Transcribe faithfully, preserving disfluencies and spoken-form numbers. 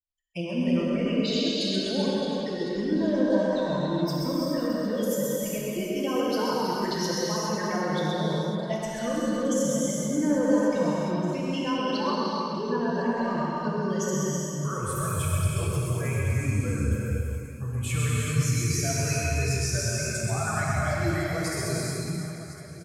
And they were ready to ship to your door. Go to Blue Nile dot com and use promo code LISTEN to get fifty dollars off your purchase of five hundred dollars or more. That's code LISTEN at Blue Nile dot com for fifty dollars off. Blue Nile dot com, code LISTEN. Burroughs Furniture is built the way you live. From ensuring easy assembly, disassembly, to honoring highly requested